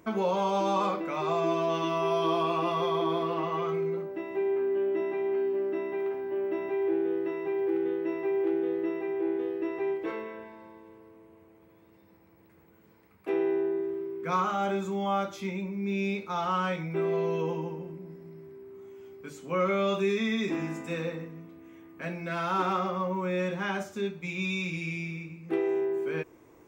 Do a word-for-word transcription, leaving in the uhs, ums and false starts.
walk on. God is watching me, I know. This world is dead, and now it has to be